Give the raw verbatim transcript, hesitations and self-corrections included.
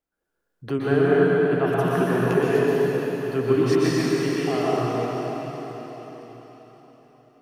De même, l'article d'enquête de Brisc et al.